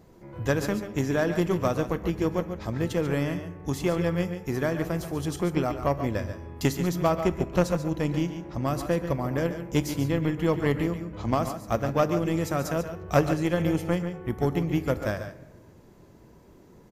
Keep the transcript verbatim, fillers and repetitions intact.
दरअसल इजराइल के जो गाजा पट्टी के ऊपर हमले चल रहे हैं, उसी हमले में इजराइल डिफेंस फोर्सेस को एक लैपटॉप मिला है जिसमें इस बात के पुख्ता सबूत हैं कि हमास का एक कमांडर, एक सीनियर मिलिट्री ऑपरेटिव हमास आतंकवादी होने के साथ साथ अल जजीरा न्यूज में रिपोर्टिंग भी करता है।